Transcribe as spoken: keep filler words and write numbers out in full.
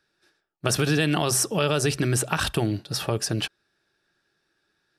Was würde denn aus eurer Sicht eine Missachtung des Volksentscheids?